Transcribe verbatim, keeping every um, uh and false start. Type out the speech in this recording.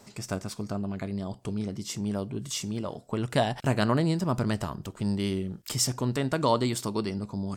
che state ascoltando magari ne ha ottomila, diecimila o dodicimila o quello che è, raga, non è niente ma per me è tanto, quindi chi si accontenta gode, io sto godendo comunque.